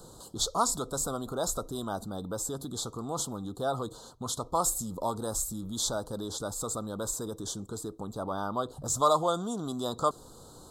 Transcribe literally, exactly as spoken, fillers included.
És azt jutott eszembe, amikor ezt a témát megbeszéltük, és akkor most mondjuk el, hogy most a passzív-agresszív viselkedés lesz az, ami a beszélgetésünk középpontjába áll majd. Ez valahol mind-mind ilyen kap...